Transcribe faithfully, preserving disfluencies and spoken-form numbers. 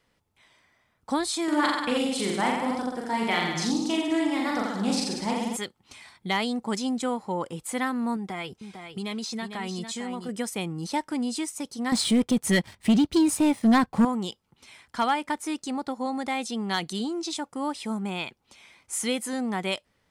今週は米中外交トップ会談、人権分野など激しく対立。ライン 個人情報閲覧問題。南シナ海に中国漁船にひゃくにじゅっせきが集結。フィリピン政府が抗議。河井克行元法務大臣が議員辞職を表明。スエズ運河で